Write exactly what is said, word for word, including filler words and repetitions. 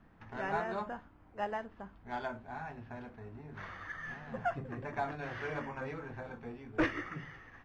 Galarza. Galarza. Galarza. Ah, ya sabe el apellido. Ah, está cambiando la historia por una diva que sabe el apellido.